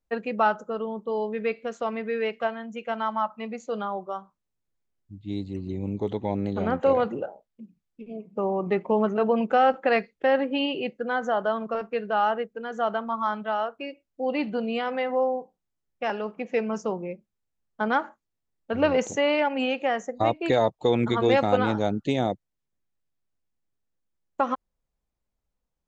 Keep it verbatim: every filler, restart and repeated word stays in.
की बात करूं तो विवेक स्वामी विवेकानंद जी का नाम आपने भी सुना होगा। जी जी जी, उनको तो कौन नहीं है ना। जानता तो है। मतलब तो देखो मतलब उनका करेक्टर ही इतना ज्यादा, उनका किरदार इतना ज्यादा महान रहा कि पूरी दुनिया में वो कह लो कि फेमस हो गए, है ना। मतलब बिल्कुल। इससे हम ये कह सकते हैं आप कि क्या, आपको उनकी कोई हमें अपना कहानियां जानती हैं आप? कहा